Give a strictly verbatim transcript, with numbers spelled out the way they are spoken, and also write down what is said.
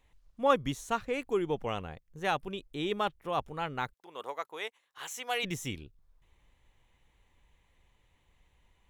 মই বিশ্বাসেই কৰিব পৰা নাই যে আপুনি এইমাত্ৰ আপোনাৰ নাকটো নঢকাকৈয়ে হাঁচি মাৰি দিছিল।